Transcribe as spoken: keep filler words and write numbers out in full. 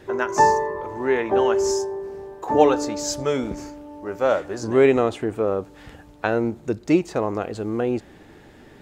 And that's a really nice, quality, smooth reverb, isn't it? Really nice reverb. And the detail on that is amazing.